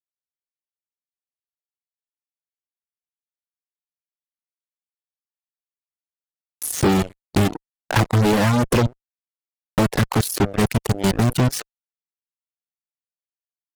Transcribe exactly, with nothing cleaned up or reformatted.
Sí, y acudía a otro, otra costumbre que tenían ellos